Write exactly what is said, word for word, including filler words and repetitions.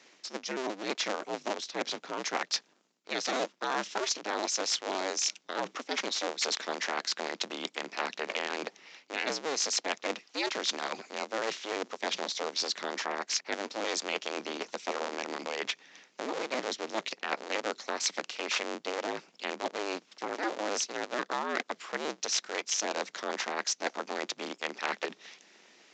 It's the general nature of those types of contracts. Yeah, so our first analysis was, are professional services contracts going to be impacted? And you know, as we suspected, the answer is no. You know, very few professional services contracts have employees making the, the federal minimum wage. And what we did is we looked at labor classification data, and what we found out was, you know, there are a pretty discrete set of contracts that are going to be impacted.